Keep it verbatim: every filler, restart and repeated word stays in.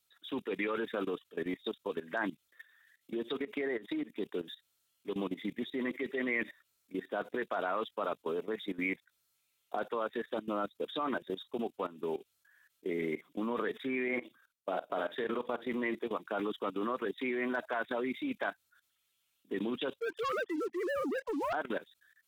superiores a los previstos por el daño. ¿Y esto qué quiere decir? Que pues los municipios tienen que tener y estar preparados para poder recibir a todas estas nuevas personas. Es como cuando eh, uno recibe, para, para hacerlo fácilmente, Juan Carlos, cuando uno recibe en la casa visita de muchas personas y no tiene dónde tomarlas.